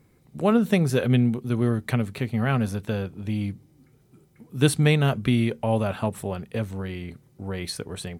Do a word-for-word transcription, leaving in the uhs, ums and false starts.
One of the things that I mean that we were kind of kicking around is that the the this may not be all that helpful in every race that we're seeing.